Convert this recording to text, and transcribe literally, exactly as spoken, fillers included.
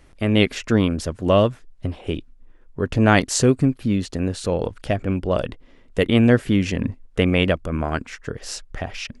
and the extremes of love and hate were tonight so confused in the soul of Captain Blood that in their fusion they made up a monstrous passion.